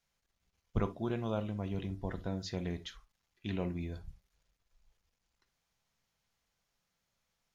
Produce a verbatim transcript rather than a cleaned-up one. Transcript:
Procura no darle mayor importancia al hecho, y lo olvida.